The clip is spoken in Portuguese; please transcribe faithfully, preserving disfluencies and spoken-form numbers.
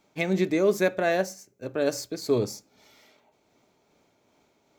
O reino de Deus é para essas, é para essas pessoas.